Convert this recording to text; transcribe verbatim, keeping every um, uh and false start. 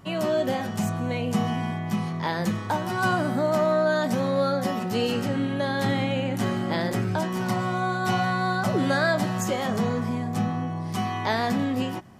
You would ask me, and all I would be a night, and all I would tell him, and he